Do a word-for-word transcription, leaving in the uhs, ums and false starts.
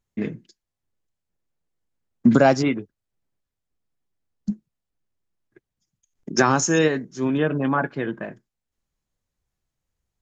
नहीं। ब्राजील। जहां से जूनियर नेमार खेलता है।